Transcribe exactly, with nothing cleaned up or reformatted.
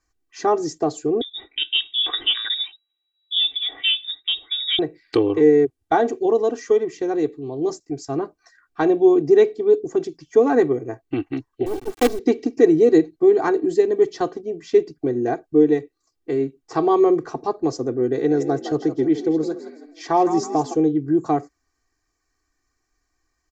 şarj istasyonu. Yani, Doğru. E, bence oraları şöyle bir şeyler yapılmalı. Nasıl diyeyim sana? Hani bu direk gibi ufacık dikiyorlar ya böyle. Hı hı. O ufacık diktikleri yeri böyle hani üzerine böyle çatı gibi bir şey dikmeliler. Böyle e, tamamen bir kapatmasa da böyle en azından çatı gibi. İşte burası şarj istasyonu gibi büyük harf